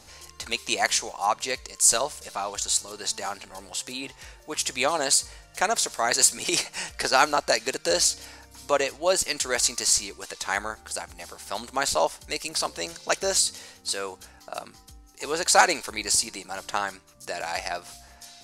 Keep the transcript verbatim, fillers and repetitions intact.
To make the actual object itself, if I was to slow this down to normal speed, which to be honest, kind of surprises me because I'm not that good at this, but it was interesting to see it with a timer because I've never filmed myself making something like this. So um, it was exciting for me to see the amount of time that I have